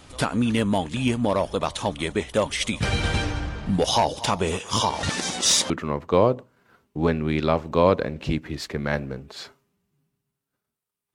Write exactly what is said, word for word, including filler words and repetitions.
تأمین مالی مراقبت‌های بهداشتی. مخاطب خاص. Children of God, when we love God and keep His commandments.